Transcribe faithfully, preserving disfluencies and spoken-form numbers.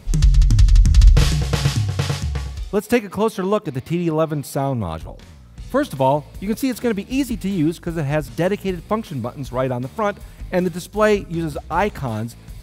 Let's take a closer look at the T D eleven sound module. First of all, you can see it's going to be easy to use because it has dedicated function buttons right on the front, and the display uses icons